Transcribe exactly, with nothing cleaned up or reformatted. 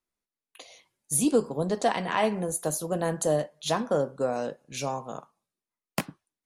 Sie begründete ein eigenes, das sogenannte Jungle-Girl-Genre.